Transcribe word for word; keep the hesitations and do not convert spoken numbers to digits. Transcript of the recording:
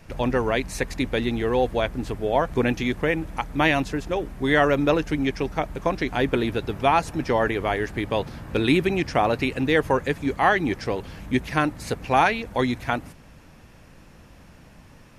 underwrite sixty billion euro of weapons of war going into Ukraine? My answer is no. We are a military neutral co- country. I believe that the vast majority of Irish people believe in neutrality, and therefore if you are neutral, you can't supply or you can't